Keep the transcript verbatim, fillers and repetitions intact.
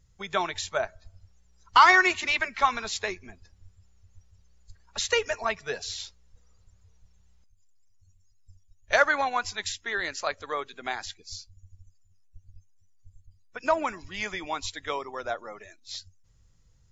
we don't expect. Irony can even come in a statement. A statement like this. Everyone wants an experience like the road to Damascus. But no one really wants to go to where that road ends.